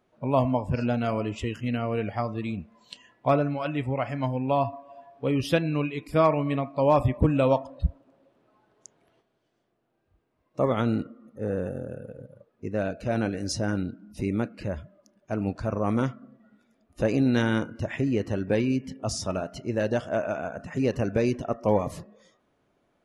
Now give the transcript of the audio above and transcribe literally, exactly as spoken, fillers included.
اللهم اغفر لنا ولشيخنا وللحاضرين. قال المؤلف رحمه الله: ويسن الإكثار من الطواف كل وقت. طبعا إذا كان الإنسان في مكة المكرمة فإن تحية البيت الصلاة، إذا دخل تحية البيت الطواف،